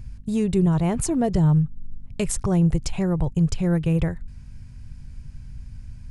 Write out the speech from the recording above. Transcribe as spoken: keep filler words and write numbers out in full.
"You do not answer, madame," exclaimed the terrible interrogator.